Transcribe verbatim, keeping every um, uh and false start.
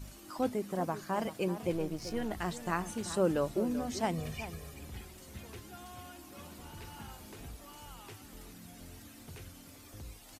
Dejó de trabajar en televisión hasta hace solo unos años.